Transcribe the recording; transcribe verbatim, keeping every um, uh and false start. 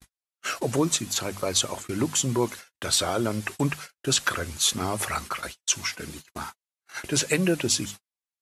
obwohl sie zeitweise auch für Luxemburg, das Saarland und das grenznahe Frankreich zuständig war. Das änderte sich